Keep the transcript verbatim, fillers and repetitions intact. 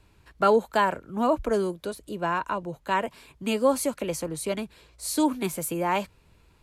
Va a buscar nuevos productos y va a buscar negocios que le solucionen sus necesidades.